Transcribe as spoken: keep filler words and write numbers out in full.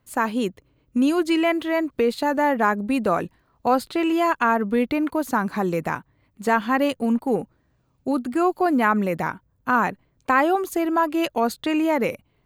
ᱥᱟᱹᱦᱤᱛ ᱱᱤᱭᱩᱡᱤᱞᱮᱱᱰ ᱨᱮᱱ ᱯᱮᱥᱟᱫᱟᱨ ᱨᱟᱜᱽᱵᱤ ᱫᱚᱞ ᱚᱥᱴᱨᱮᱞᱤᱭᱟ ᱟᱨ ᱵᱨᱤᱴᱮᱱ ᱠᱚ ᱥᱟᱸᱜᱷᱟᱨ ᱞᱮᱫᱟ, ᱡᱟᱦᱟᱸᱨᱮ ᱩᱱᱠᱩ ᱩᱫᱽᱜᱟᱹᱣ ᱠᱚ ᱧᱟᱢ ᱞᱮᱫᱟ ᱟᱨ ᱛᱟᱭᱚᱢ ᱥᱮᱨᱢᱟ ᱜᱮ ᱚᱥᱴᱨᱮᱞᱤᱭᱟ ᱨᱮ